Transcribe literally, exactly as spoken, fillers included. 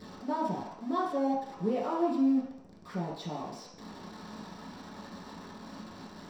"Mother, Mother, where are you?" cried Charles.